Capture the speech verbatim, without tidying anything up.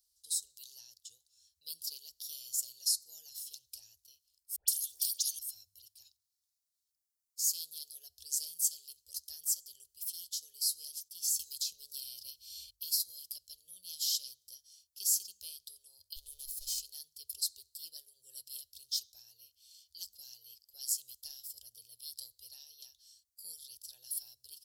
sul villaggio, mentre la chiesa e la scuola affiancate fuggono la fabbrica. Segnano la presenza e l'importanza dell'opificio le sue altissime ciminiere e i suoi capannoni a shed che si ripetono in un'affascinante prospettiva lungo la via principale, la quale, quasi metafora della vita operaia, corre tra la fabbrica